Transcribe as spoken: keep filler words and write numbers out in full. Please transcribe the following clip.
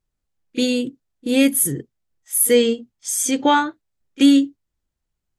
B 椰子 C 西瓜 D